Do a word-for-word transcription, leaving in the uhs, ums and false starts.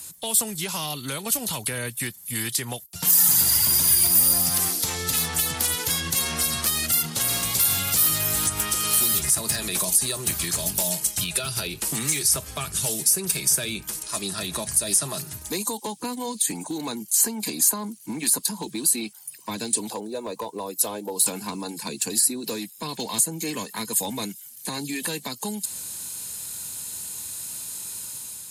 播送以下兩個鐘頭嘅粵語節目。歡迎收聽美國之音粵語廣播，而家係五月十八號星期四，下面係國際新聞。美國國家安全顧問星期三五月十七號表示，拜登總統因為國內債務上限問題取消對巴布亞新幾內亞嘅訪問，但預計白宮